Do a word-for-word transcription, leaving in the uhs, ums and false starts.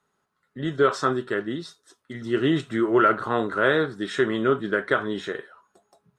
Leader syndicaliste, il dirige du haut la grande grève des cheminots du Dakar-Niger.